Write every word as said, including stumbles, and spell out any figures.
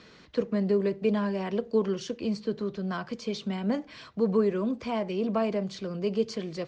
Türkmen Döwlet Binagärlik Gurulşyk Institutunaky çeşmämiz bu buýrugyň täze ýyl bayramçylygynda geçiriljek